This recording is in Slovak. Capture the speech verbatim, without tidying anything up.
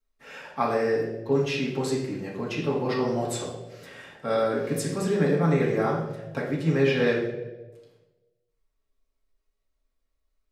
ale končí pozitívne, končí to Božou mocou. Keď si pozrieme evanjelia, tak vidíme, že